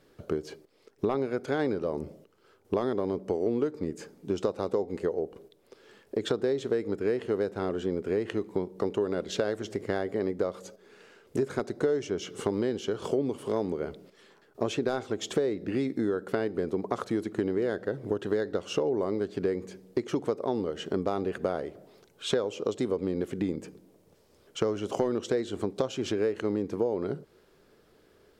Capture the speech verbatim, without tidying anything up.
Put. Langere treinen dan. Langer dan het perron lukt niet, dus dat houdt ook een keer op. Ik zat deze week met regiowethouders in het regiokantoor naar de cijfers te kijken en ik dacht, dit gaat de keuzes van mensen grondig veranderen. Als je dagelijks twee, drie uur kwijt bent om acht uur te kunnen werken, wordt de werkdag zo lang dat je denkt, ik zoek wat anders, een baan dichtbij. Zelfs als die wat minder verdient. Zo is het Gooi nog steeds een fantastische regio om in te wonen.